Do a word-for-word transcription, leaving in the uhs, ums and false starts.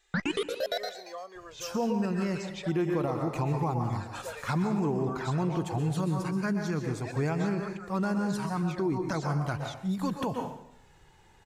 수억 명이 잃을 거라고 경고합니다. 가뭄으로 강원도 정선 산간 지역에서 고향을 떠나는 사람도 있다고 합니다. 이것도